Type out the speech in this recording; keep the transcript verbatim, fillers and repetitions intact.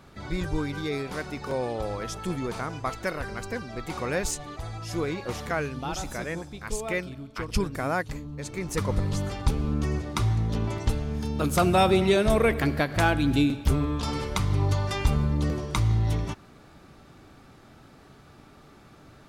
Bilbo Hiria Irratiko estudioetan bazterrak nazten betiko lez, zuei euskal musikaren azken atxurkadak eskaintzeko prest. Dantzan da bilen horrek hankakarin ditu.